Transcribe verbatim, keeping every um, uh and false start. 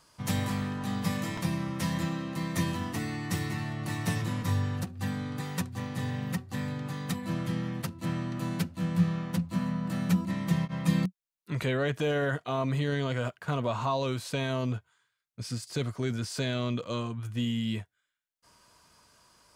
Okay, right there, I'm hearing like a kind of a hollow sound. This is typically the sound of the